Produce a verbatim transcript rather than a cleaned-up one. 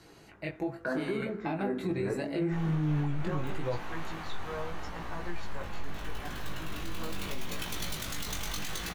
É porque a natureza é muito bonita igual.